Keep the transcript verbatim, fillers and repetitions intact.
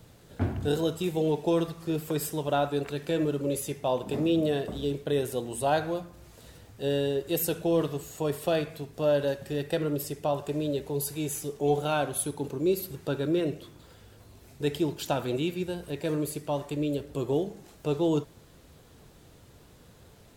relativo a um acordo que foi celebrado entre a Câmara Municipal de Caminha e a empresa Luságua. Esse acordo foi feito para que a Câmara Municipal de Caminha conseguisse honrar o seu compromisso de pagamento daquilo que estava em dívida. A Câmara Municipal de Caminha pagou, pagou